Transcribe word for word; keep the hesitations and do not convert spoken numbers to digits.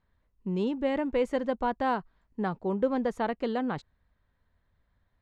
நீ பேரம் பேசறத பாத்தா, நான் கொண்டு வந்த சரக்கெல்லாம் நஷ்...